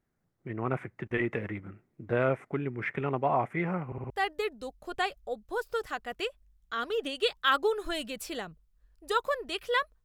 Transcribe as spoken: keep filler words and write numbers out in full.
من وانا في ابتدائي تقريبا، ده في كل مشكلة انا بقع فيها هو. ডাক্তারদের দক্ষতায় অভ্যস্ত থাকাতে আমি রেগে আগুন হয়ে গেছিলাম যখন দেখলাম